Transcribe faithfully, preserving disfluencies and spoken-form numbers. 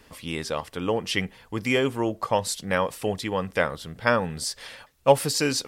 years after launching, with the overall cost now at forty-one thousand pounds. Officers